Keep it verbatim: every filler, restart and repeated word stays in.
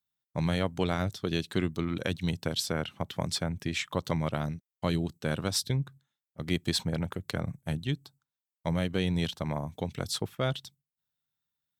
amely abból állt, hogy egy körülbelül egy méterszer hatvan centis katamarán hajót terveztünk a gépészmérnökökkel együtt, amelybe én írtam a komplett szoftvert,